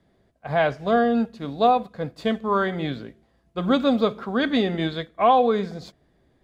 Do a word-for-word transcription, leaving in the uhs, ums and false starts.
has learned to love contemporary music. The rhythms of Caribbean music always inspired